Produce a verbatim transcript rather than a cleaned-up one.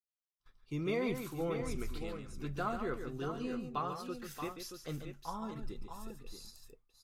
He married Florence McKinnon, the daughter of Lillian Bostwick Phipps and Ogden Phipps.